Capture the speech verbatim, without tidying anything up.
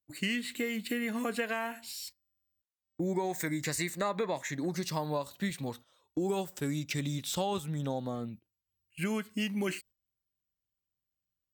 کیست که اینطوری حاضق است؟ او را فری کثیف نه ببخشید، او که چند وقت پیش مرد. او را فری کلید ساز می نامند. زود این مشکل